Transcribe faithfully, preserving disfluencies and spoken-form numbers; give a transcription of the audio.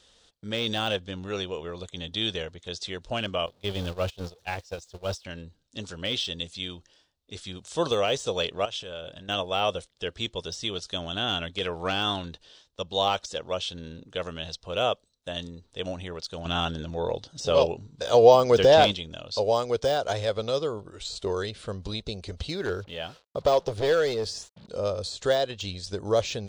may not have been really what we were looking to do there, because to your point about giving the Russians access to Western information, if you if you further isolate Russia and not allow the, their people to see what's going on or get around the blocks that Russian government has put up, then they won't hear what's going on in the world. So well, along with they're that, changing those. Along with that, I have another story from Bleeping Computer yeah. about the various uh, strategies that Russian